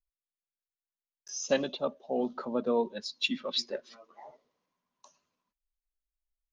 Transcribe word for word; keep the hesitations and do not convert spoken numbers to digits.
Senator Paul Coverdell as Chief of Staff.